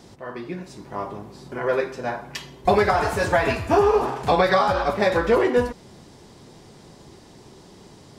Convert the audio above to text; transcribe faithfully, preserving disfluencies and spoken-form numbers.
Barbie, you have some problems. Can I relate to that? Oh my God, it says ready. Oh my God, okay, we're doing this.